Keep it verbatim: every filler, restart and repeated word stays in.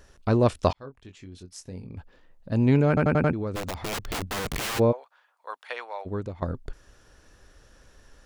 I left the harp to choose its theme, and knew not whether the harp had both Paywall or Paywall were the harp.